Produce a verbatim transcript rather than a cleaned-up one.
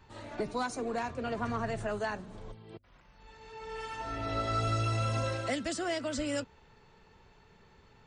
Les puedo asegurar que no les vamos a defraudar. El P S O E ha conseguido